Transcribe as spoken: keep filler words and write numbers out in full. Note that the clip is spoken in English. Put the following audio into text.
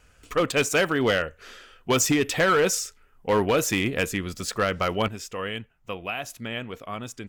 protests everywhere. Was he a terrorist, or was he, as he was described by one historian, the last man with honest